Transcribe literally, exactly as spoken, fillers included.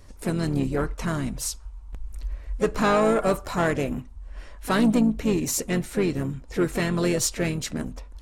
From the New York Times. The Power of Parting. Finding Peace and Freedom Through Family Estrangement.